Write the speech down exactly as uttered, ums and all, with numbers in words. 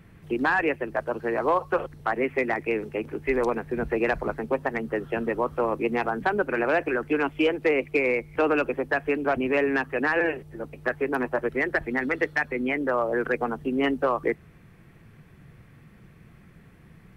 primarias el catorce de agosto, parece la que, que inclusive, bueno, si uno siguiera por las encuestas, la intención de voto viene avanzando, pero la verdad que lo que uno siente es que todo lo que se está haciendo a nivel nacional, lo que está haciendo nuestra presidenta, finalmente está teniendo el reconocimiento de